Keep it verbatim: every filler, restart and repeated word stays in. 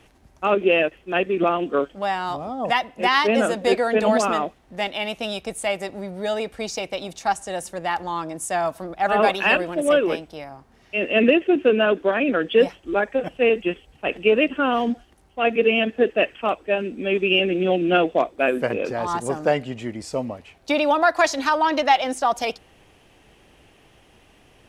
Oh, yes, maybe longer. Well, wow. that, that is a, a bigger endorsement than anything you could say. That we really appreciate that you've trusted us for that long. And so from everybody oh, here, we want to say thank you. And, and this is a no-brainer. Just yeah. like I said, just like, get it home, plug it in, put that Top Gun movie in, and you'll know what those Fantastic. is. Fantastic. Awesome. Well, thank you, Judy, so much. Judy, one more question. How long did that install take?